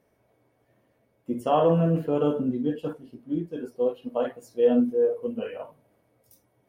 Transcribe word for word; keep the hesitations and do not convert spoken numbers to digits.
Die Zahlungen förderten die wirtschaftliche Blüte des Deutschen Reiches während der Gründerjahre.